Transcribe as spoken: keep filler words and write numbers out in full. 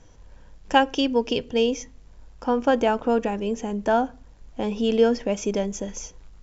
Kaki Bukit Place ComfortDelGro Driving Centre and Helios Residences